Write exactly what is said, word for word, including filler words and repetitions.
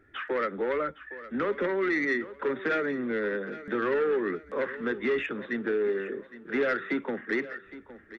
for Angola, not only concerning uh, the role of mediations in the D R C conflict,